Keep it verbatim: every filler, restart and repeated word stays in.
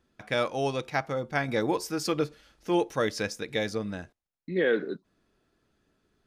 or the Capo Pango? What's the sort of thought process that goes on there? Yeah,